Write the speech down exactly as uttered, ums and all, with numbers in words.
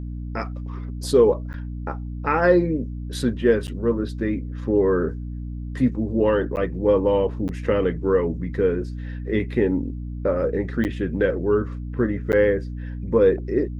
I, so I, I suggest real estate for people who aren't like well off, who's trying to grow, because it can uh, increase your net worth pretty fast. But it